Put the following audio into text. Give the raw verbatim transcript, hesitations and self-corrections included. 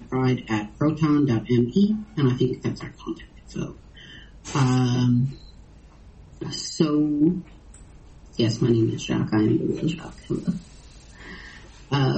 pride at proton dot m e, and I think that's our contact info. Um, so, yes, my name is Jacques. I am the real Jacques. Hello. Uh,